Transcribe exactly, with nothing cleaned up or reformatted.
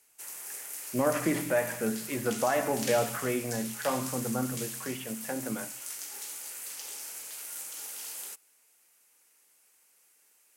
Northeast Texas is a Bible Belt creating a strong fundamentalist Christian sentiment.